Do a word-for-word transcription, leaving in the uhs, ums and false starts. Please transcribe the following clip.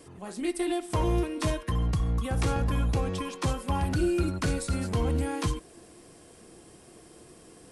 Возьми телефон, детка, если ты хочешь позвонить мне сегодня.